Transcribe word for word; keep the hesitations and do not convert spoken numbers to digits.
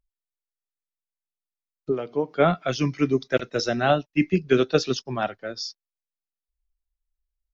La coca és un producte artesanal típic de totes les comarques.